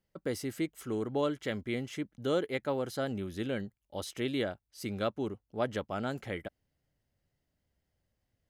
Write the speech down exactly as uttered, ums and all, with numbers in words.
Pacific floorball championship दर एका वर्सा न्यूझीलंड, ऑस्ट्रेलिया, सिंगापूर वा जपानांत खेळटात.